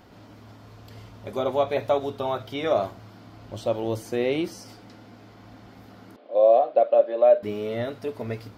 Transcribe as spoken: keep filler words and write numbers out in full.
Agora eu vou apertar o botão aqui, ó. Mostrar pra vocês. Ó, dá pra ver lá dentro como é que